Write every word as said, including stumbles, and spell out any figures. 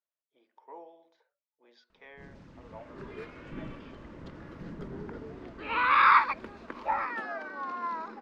He crawled with care along the edge.